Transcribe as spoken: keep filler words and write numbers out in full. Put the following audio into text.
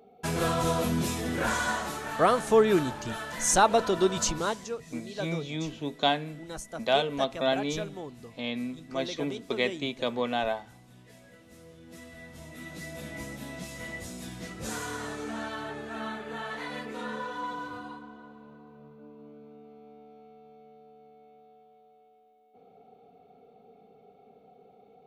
Run for Unity, sabato dodici maggio duemiladodici. Jingisukan dal macaroni and mushroom spaghetti carbonara.